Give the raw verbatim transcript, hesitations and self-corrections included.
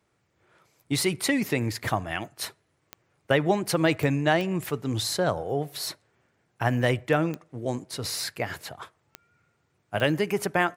You see, two things come out. They want to make a name for themselves, and they don't want to scatter. I don't think it's about